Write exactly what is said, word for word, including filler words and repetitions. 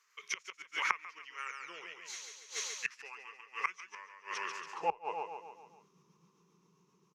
Just as what happens when you add noise, you find that as you add noise,